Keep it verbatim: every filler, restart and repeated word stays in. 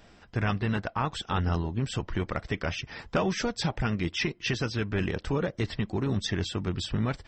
და რამდენად აქვს ანალოგი მსოფლიო პრაქტიკაში. დაუშვათ საფრანგეთში შესაძლებელია თუ არა ეთნიკური უმცირესობების მიმართ